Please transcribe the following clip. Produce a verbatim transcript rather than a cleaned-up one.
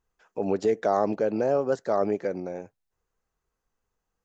और मुझे काम करना है और बस काम ही करना है।